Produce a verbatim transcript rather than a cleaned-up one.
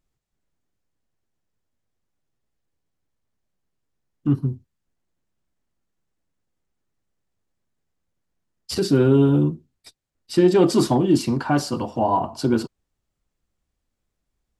嗯哼。其实，其实就自从疫情开始的话，这个